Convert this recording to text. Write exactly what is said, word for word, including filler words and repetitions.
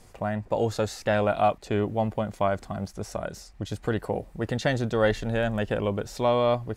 plane, but also scale it up to one point five times the size, which is pretty cool. We can change the duration here, make it a little bit slower. We